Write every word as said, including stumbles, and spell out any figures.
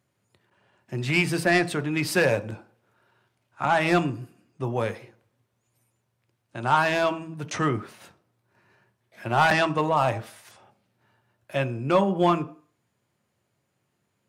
And Jesus answered and he said, I am the way, and I am the truth, and I am the life, and no one